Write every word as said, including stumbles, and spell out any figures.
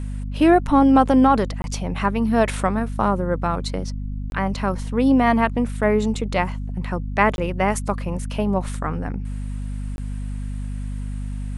Hereupon Mother nodded at him, having heard from her father about it, and how three men had been frozen to death, and how badly their stockings came off from them.